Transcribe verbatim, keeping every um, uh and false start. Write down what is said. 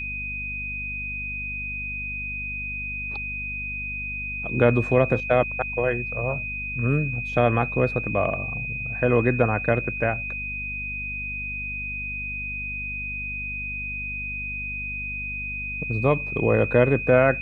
جاد فور هتشتغل معاك كويس، اه. امم هتشتغل معاك كويس وهتبقى حلوة جدا على الكارت بتاعك. بالظبط، والكارت بتاعك